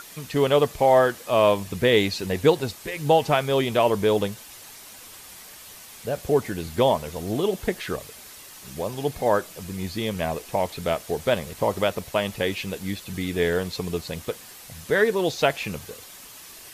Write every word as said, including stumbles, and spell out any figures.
to another part of the base, and they built this big multi-million dollar building. That portrait is gone. There's a little picture of it. One little part of the museum now that talks about Fort Benning. They talk about the plantation that used to be there and some of those things, but a very little section of this.